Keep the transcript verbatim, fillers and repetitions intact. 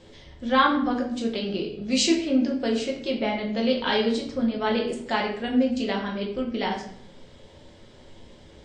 राम भक्त जुटेंगे। विश्व हिंदू परिषद के बैनर तले आयोजित होने वाले इस कार्यक्रम में जिला हमीरपुर बिलास